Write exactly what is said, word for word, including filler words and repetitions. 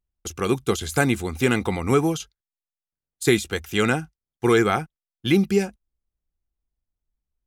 ¿Los productos están y funcionan como nuevos? Se inspecciona, prueba, limpia